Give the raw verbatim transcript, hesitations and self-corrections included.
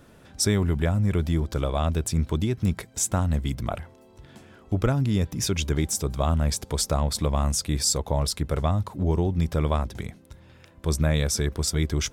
se je v Ljubljani rodil telovadec in podjetnik Stane Vidmar. V Pragi je tisoč devetsto dvanajst postal slovanski sokolski prvak v orodni telovadbi. Pozneje se je posvetil